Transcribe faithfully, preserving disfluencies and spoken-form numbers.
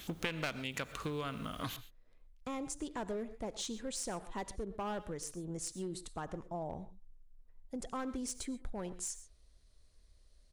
เป็นแบบนี้กับเพื่อน and the other that she herself had been barbarously misused by them all. And on these two points,